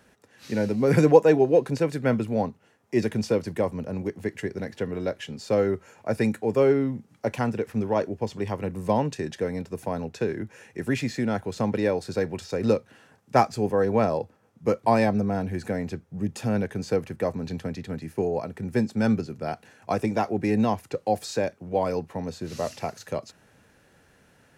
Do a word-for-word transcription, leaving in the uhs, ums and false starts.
You know, the, what they what Conservative members want is a Conservative government and victory at the next general election. So I think although a candidate from the right will possibly have an advantage going into the final two, if Rishi Sunak or somebody else is able to say, look, that's all very well, but I am the man who's going to return a Conservative government in twenty twenty-four and convince members of that, I think that will be enough to offset wild promises about tax cuts.